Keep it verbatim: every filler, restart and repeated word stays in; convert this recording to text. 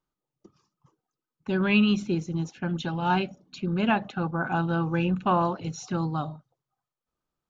The rainy season is from July to mid-October, although rainfall is still low.